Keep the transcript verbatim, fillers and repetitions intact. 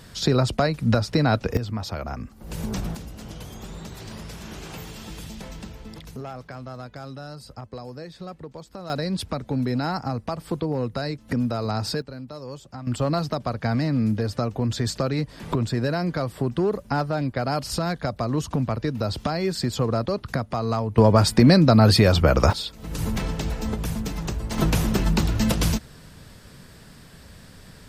si l'espai destinat és massa gran. L'alcalde de Caldes aplaudeix la proposta d'Arenys per combinar el parc fotovoltaic de la C trenta-dos amb zones d'aparcament. Des del consistori consideren que el futur ha d'encarar-se cap a l'ús compartit d'espais i, sobretot, cap a l'autoabastiment d'energies verdes.